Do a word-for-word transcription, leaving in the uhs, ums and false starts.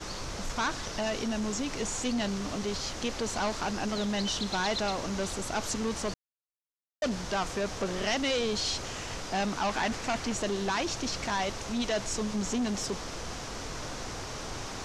Fach äh, in der Musik ist Singen und ich gebe das auch an andere Menschen weiter und das ist absolut so. Und dafür brenne ich ähm, auch einfach diese Leichtigkeit wieder zum Singen zu